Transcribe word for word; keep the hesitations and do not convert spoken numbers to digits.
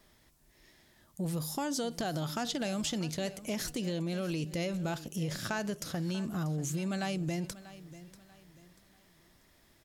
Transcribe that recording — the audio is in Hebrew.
ובכל זאת, ההדרכה של היום שנקראת איך תגרמי לו להתאהב בך היא אחד התכנים האהובים עליי בין